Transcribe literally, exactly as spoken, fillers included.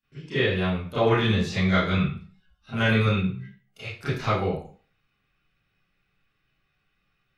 그때 그냥 떠올리는 생각은 하나님은 깨끗하고